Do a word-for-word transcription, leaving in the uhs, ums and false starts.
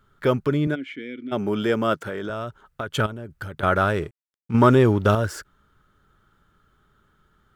કંપનીના શેરના મૂલ્યમાં થયેલા અચાનક ઘટાડાએ મને ઉદાસ